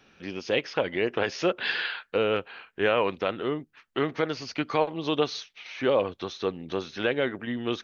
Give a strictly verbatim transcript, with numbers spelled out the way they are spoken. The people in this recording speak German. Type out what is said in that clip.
dieses Extrageld, weißt du? Äh, ja, und dann irg irgendwann ist es gekommen, so dass, ja, dass dann, dass es länger geblieben ist.